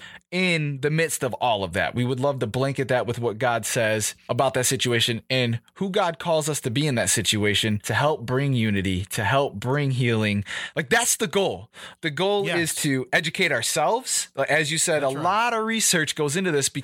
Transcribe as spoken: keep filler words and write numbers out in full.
in the midst of all of that. We would love to blanket that with what God says about that situation and who God calls us to be in that situation to help bring unity, to help bring healing. Like, that's the goal. The goal yes. is to educate ourselves. As you said, that's a right. lot of research goes into this